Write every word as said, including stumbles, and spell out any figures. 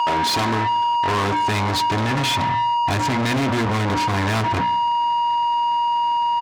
in summer, or are things diminishing? I think many of you are going to find out that